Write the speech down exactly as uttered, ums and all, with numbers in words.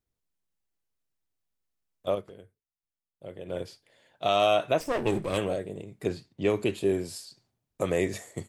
Okay. Okay, nice. Uh, that's not really bandwagoning because Jokic is amazing.